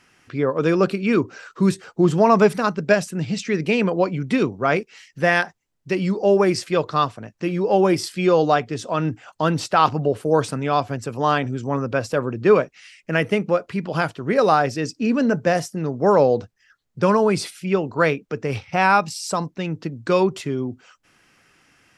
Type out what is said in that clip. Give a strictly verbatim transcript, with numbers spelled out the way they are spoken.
here, or they look at you, who's who's one of, if not the best in the history of the game at what you do, right? That that you always feel confident, that you always feel like this un, unstoppable force on the offensive line who's one of the best ever to do it. And I think what people have to realize is even the best in the world don't always feel great, but they have something to go to